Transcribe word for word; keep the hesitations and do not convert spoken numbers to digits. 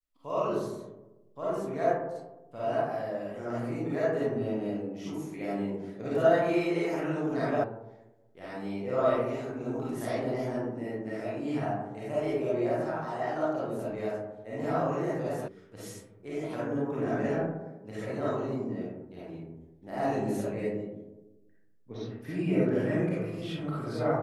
خالص خالص بجد. فلا آه، احنا محتاجين بجد ن- ن- نشوف يعني. طب انت رايك ايه ايه الحلول اللي ممكن نعملها؟ يعني ايه رايك ايه الحلول اللي ممكن تساعدنا ان احنا ن- نخليها نخلي ايجابياتها على الاقل اكتر من سلبياتها، لان هي اوريدي هتبقى سلبية. بس ايه الحلول اللي ممكن نعملها نخلينا اوريدي يعني نقلل من السلبيات دي؟ بص، في برنامج ابلكيشن فظيع